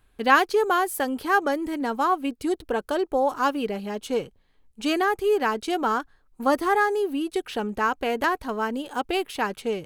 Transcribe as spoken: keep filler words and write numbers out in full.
રાજ્યમાં સંખ્યાબંધ નવા વિદ્યુત પ્રકલ્પો આવી રહ્યા છે, જેનાથી રાજ્યમાં વધારાની વીજ ક્ષમતા પેદા થવાની અપેક્ષા છે.